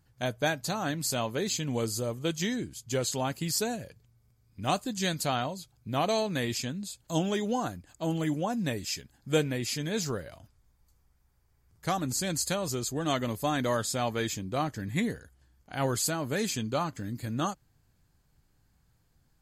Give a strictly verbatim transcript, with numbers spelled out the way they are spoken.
At that time, salvation was of the Jews, just like he said. Not the Gentiles, not all nations, only one, only one nation, the nation Israel. Common sense tells us we're not going to find our salvation doctrine here. Our salvation doctrine cannot